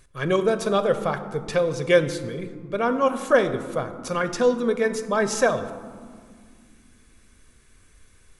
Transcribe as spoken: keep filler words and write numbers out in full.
I know that's another fact that tells against me, but I'm not afraid of facts, and I tell them against myself.